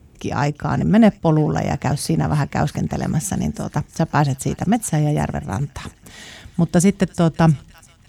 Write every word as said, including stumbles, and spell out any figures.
aikaa, niin mene polulle ja käy siinä vähän käyskentelemässä, niin tuota, sä pääset siitä metsään ja järven rantaan. Mutta sitten tuota,